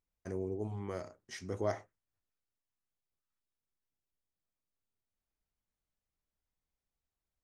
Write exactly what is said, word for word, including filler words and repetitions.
يعني ونقوم شباك واحد.